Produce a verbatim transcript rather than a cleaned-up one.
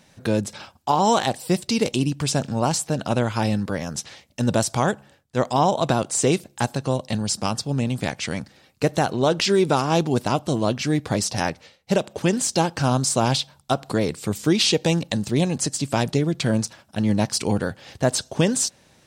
goods, all at fifty to eighty percent less than other high-end brands. And the best part? They're all about safe, ethical, and responsible manufacturing. Get that luxury vibe without the luxury price tag. Hit up quince.com slash upgrade for free shipping and three sixty-five day returns on your next order. That's quince